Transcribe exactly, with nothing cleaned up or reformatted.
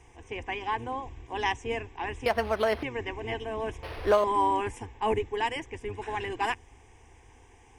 Sí, está llegando. Hola, Sier. A ver si hacemos lo de siempre, te pones los, los auriculares, que estoy un poco mal educada.